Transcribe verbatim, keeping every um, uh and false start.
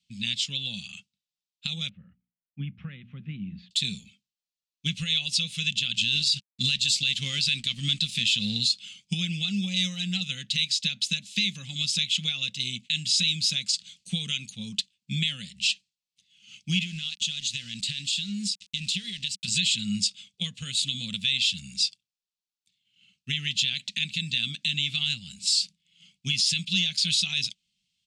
natural law. However, we pray for these, too. We pray also for the judges, legislators, and government officials who in one way or another take steps that favor homosexuality and same-sex, quote-unquote, marriage. We do not judge their intentions, interior dispositions, or personal motivations. We reject and condemn any violence. We simply exercise